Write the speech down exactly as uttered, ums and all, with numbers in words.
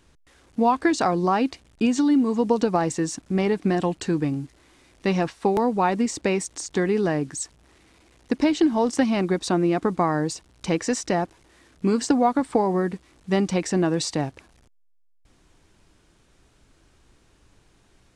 Walkers are light, easily movable devices made of metal tubing. They have four widely spaced, sturdy legs. The patient holds the hand grips on the upper bars, takes a step, moves the walker forward, then takes another step.